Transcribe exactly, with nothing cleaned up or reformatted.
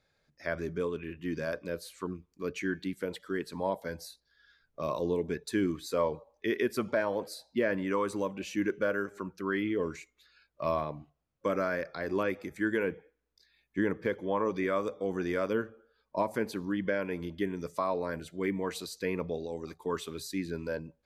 have the ability to do that. And that's from let your defense create some offense uh, a little bit too. So it, it's a balance. Yeah. And you'd always love to shoot it better from three or, um, but I, I like, if you're going to, if you're going to pick one or the other over the other, offensive rebounding and getting to the foul line is way more sustainable over the course of a season than